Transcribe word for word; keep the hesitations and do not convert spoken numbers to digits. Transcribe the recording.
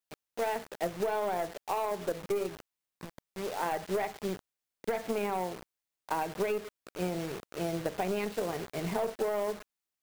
press, as well as all the big uh, direct direct mail uh, greats in in the financial and, and health world.